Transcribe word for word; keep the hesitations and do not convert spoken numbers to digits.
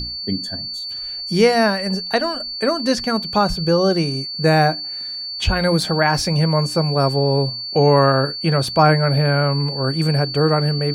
think tanks. Yeah, and I don't I don't discount the possibility that China was harassing him on some level, or, you know, spying on him, or even had dirt on him maybe